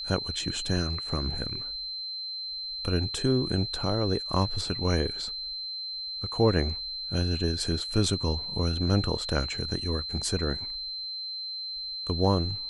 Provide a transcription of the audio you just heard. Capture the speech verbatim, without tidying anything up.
at which you stand from him, but in two entirely opposite ways, according as it is his physical or his mental stature that you are considering. The one